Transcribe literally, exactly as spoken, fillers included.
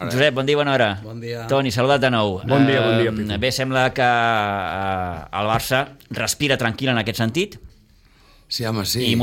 Josep, bon dia, bona hora. Bon dia. Toni, saludat de nou. Bon dia, bon dia. Uh, bé, sembla que uh, el Barça respira tranquil en aquest sentit. Sí, home, sí. I